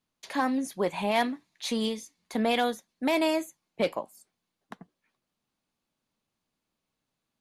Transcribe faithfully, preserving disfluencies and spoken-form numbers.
It comes with ham, cheese, tomatoes, mayonnaise, pickles.